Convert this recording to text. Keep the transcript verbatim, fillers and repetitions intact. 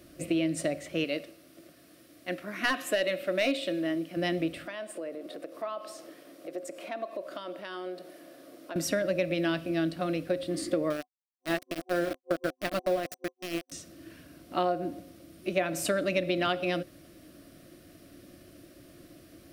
the insects hate it. And perhaps that information then can then be translated to the crops. If it's a chemical compound, I'm certainly going to be knocking on Toni Kutchen's door, asking her for her chemical expertise. Um, yeah, I'm certainly going to be knocking on